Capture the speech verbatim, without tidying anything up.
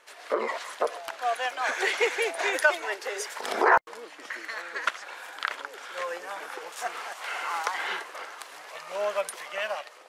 Well, they're not. The government is. No, enough. More them together.